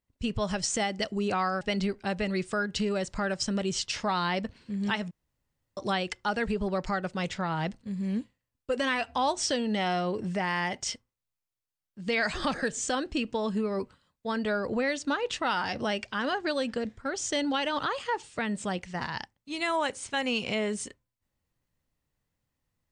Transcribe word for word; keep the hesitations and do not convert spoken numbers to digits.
People have said that we are been to, have been referred to as part of somebody's tribe. Mm-hmm. I have like other people were part of my tribe. Mm-hmm. But then I also know that there are some people who are, wonder, where's my tribe? Like, I'm a really good person. Why don't I have friends like that? You know, what's funny is